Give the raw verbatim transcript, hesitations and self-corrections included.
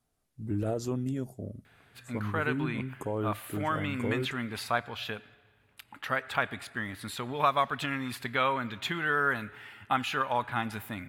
Blasonierung. Incredibly uh, forming, mentoring, discipleship type experience. And so we'll have opportunities to go and to tutor and I'm sure all kinds of things.